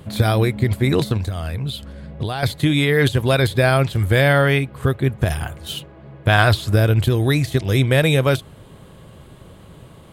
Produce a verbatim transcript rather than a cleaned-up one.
That's how it can feel sometimes. The last two years have led us down some very crooked paths. Paths that until recently, many of us